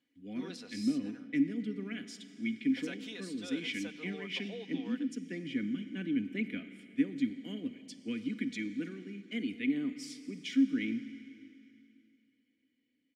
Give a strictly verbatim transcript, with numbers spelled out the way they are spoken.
Water and mow, sinner? And they'll do the rest. Weed control, fertilization, aeration, and even some things you might not even think of. They'll do all of it, while you could do literally anything else. With TruGreen,